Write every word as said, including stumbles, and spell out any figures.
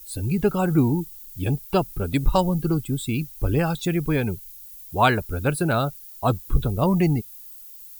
సంగీతకారుడు ఎంత ప్రతిభావంతుడో చూసి భలే ఆశ్చర్యపోయాను. వాళ్ళ ప్రదర్శన అద్భుతంగా ఉండింది.